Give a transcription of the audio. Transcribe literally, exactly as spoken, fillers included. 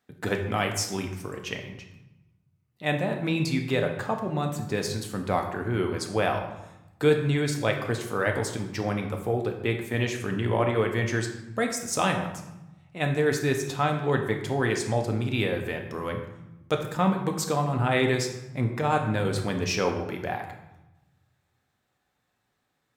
a good night's sleep for a change. And that means you get a couple months of distance from Doctor Who as well. Good news like Christopher Eccleston joining the fold at Big Finish for new audio adventures breaks the silence. And there's this Time Lord Victorious multimedia event brewing, but the comic book's gone on hiatus, and God knows when the show will be back.